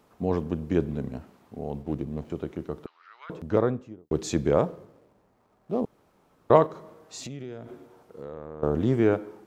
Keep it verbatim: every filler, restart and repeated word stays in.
может быть, бедными вот, будем, но все-таки как-то выживать, гарантировать себя. Да? Ирак, Сирия, э, Ливия.